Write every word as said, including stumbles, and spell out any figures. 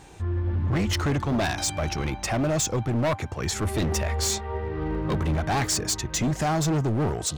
Reach critical mass by joining Temenos Open Marketplace for fintechs, opening up access to two thousand of the world's